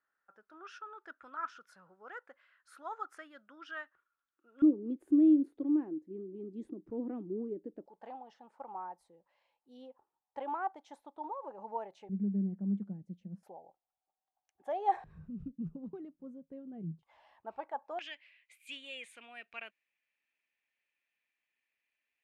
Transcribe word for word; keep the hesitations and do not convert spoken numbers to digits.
Тому що, ну, типу, нащо це говорити? Слово це є дуже, ну, міцний інструмент. Він, він дійсно програмує, ти так отримуєш інформацію. І тримати чистоту мови, говорячи від людини, яка матюкається через слово, це є доволі позитивна річ. Наприклад, теж з цієї самої парадигми